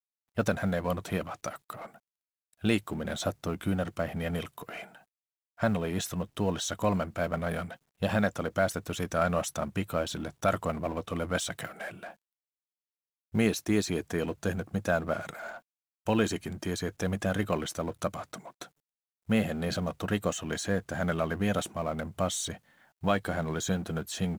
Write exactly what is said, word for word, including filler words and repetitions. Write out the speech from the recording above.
joten hän ei voinut hievahtaakaan. Liikkuminen sattui kyynärpäihin ja nilkkoihin. Hän oli istunut tuolissa kolmen päivän ajan, ja hänet oli päästetty siitä ainoastaan pikaisille, tarkoin valvotuille vessakäynneille. Mies tiesi, ettei ollut tehnyt mitään väärää. Poliisikin tiesi, ettei mitään rikollista ollut tapahtunut. Miehen niin sanottu rikos oli se, että hänellä oli vierasmaalainen passi, vaikka hän oli syntynyt Xing